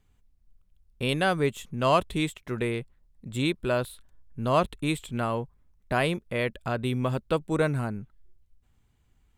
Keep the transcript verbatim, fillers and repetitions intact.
ਇਨ੍ਹਾਂ ਵਿੱਚ north East today, ਜੀ ਪਲੱਸ, ਨੌਰਥ ਈਸਟ ਨਾਓ, ਟਾਈਮ ਏਟ ਆਦਿ ਮਹੱਤਵਪੂਰਨ ਹਨ।